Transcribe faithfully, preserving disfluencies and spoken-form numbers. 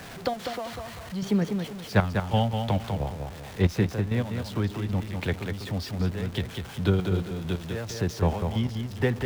temps fort du Simonet. C'est un grand temps fort. Et cette année, on a souhaité donc avec la collection Simonet de, de, de, de faire cette remise dès le